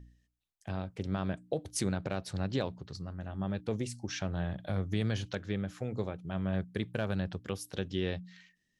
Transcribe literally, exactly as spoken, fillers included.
keď máme opciu na prácu na diaľku, to znamená, máme to vyskúšané, vieme, že tak vieme fungovať, máme pripravené to prostredie